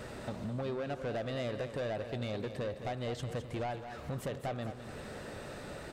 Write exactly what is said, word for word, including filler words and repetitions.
muy buenos, pero también en el resto de la región y en el resto de España. Es un festival, un certamen